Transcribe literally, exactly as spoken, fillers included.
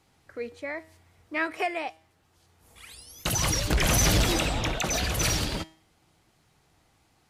creature. Now kill it.